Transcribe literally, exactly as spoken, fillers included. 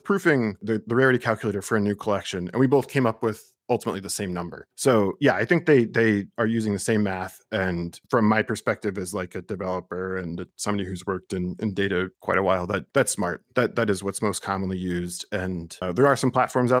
proofing the, the rarity calculator for a new collection, and we both came up with ultimately the same number. So yeah, I think they they are using the same math. And from my perspective as like a developer and somebody who's worked in, in data quite a while, that that's smart. That that is what's most commonly used. And uh, there are some platforms out